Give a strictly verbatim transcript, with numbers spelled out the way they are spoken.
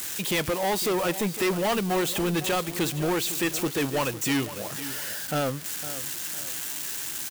camp, but also I think they wanted Morris to win the job because Morris fits what they want to do more. Um,